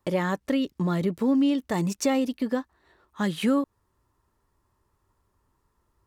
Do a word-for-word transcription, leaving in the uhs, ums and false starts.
രാത്രി മരുഭൂമിയിൽ തനിച്ചായിരിക്കുക; അയ്യോ.